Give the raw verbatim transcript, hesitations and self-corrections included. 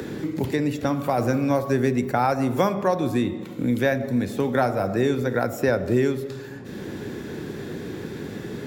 porque nós estamos fazendo o nosso dever de casa e vamos produzir. O inverno começou, graças a Deus, agradecer a Deus.